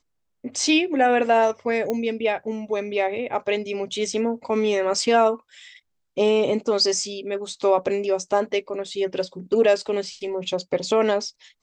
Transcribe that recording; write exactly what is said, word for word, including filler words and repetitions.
Sí, la verdad fue un bien via- un buen viaje, aprendí muchísimo, comí demasiado, eh, entonces sí, me gustó, aprendí bastante, conocí otras culturas, conocí muchas personas,